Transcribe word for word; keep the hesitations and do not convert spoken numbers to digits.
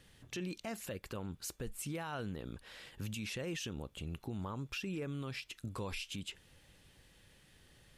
czyli efektom specjalnym. W dzisiejszym odcinku mam przyjemność gościć